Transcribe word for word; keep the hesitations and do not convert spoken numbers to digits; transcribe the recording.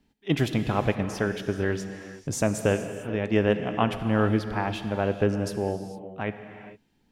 interesting topic in search, because there's a sense that the idea that an entrepreneur who's passionate about a business will, I